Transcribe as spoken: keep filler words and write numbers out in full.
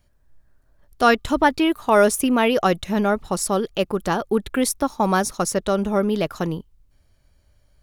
তথ্যপাতিৰ খৰচি মাৰি অধ্যয়নৰ ফচল একোটা উৎকৃষ্ট সমাজ সচেতনধৰ্মী লেখনি